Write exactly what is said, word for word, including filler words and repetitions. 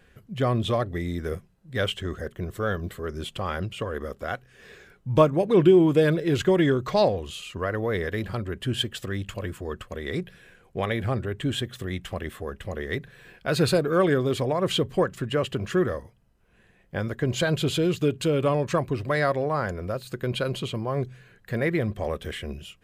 John Zogby, the guest who had confirmed for this time. Sorry about that. But what we'll do then is go to your calls right away at eight hundred, two six three, two four two eight, one eight hundred, two six three, two four two eight. As I said earlier, there's a lot of support for Justin Trudeau. And the consensus is that uh, Donald Trump was way out of line, and that's the consensus among Canadian politicians.